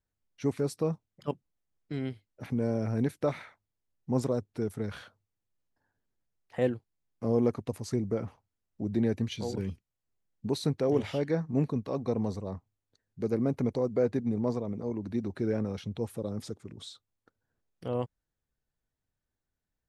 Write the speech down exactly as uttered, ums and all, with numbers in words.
شوف يا اسطى، طب. امم. احنا هنفتح مزرعة فراخ. حلو. اقول لك التفاصيل بقى والدنيا هتمشي قول. ازاي. بص، انت اول ماشي. حاجة ممكن تأجر مزرعة، بدل ما انت ما تقعد بقى تبني المزرعة من اول وجديد وكده، يعني عشان توفر على نفسك فلوس. اه.